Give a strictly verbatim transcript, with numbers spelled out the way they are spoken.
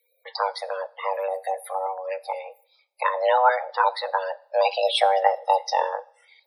It talks about having a good four oh one k. God nowhere talks about making sure that, that uh,